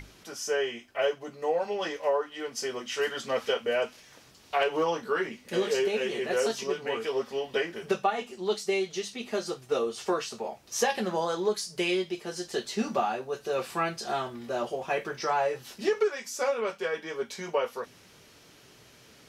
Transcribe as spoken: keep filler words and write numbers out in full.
to say, I would normally argue and say, like, Schrader's not that bad. I will agree. It looks it, dated. It, it That's such a good make word. It look a little dated. The bike looks dated just because of those, first of all. Second of all, it looks dated because it's a two by with the front, um, the whole hyperdrive. You've been excited about the idea of a two by front.